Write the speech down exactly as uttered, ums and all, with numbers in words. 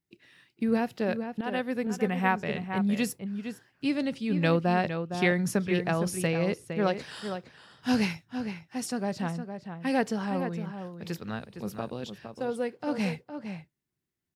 You have to, you have not to, everything's going to happen. happen. And you just, and you just, even if you, know, if that, you know that, hearing somebody hearing else somebody say else it, say you're like, you're like, okay, okay, I still got time. I still got time. I got till Halloween, I got till Halloween. Which is when that was, was, published. was published. So I was like, okay, okay.